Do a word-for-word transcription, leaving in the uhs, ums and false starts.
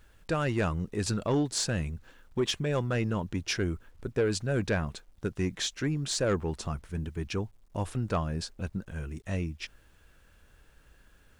Die young is an old saying which may or may not be true, but there is no doubt that the extreme cerebral type of individual often dies at an early age.